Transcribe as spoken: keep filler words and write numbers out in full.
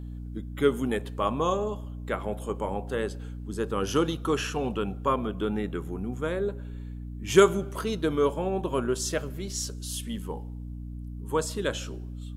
que vous n'êtes pas mort, car entre parenthèses, vous êtes un joli cochon de ne pas me donner de vos nouvelles, je vous prie de me rendre le service suivant. Voici la chose.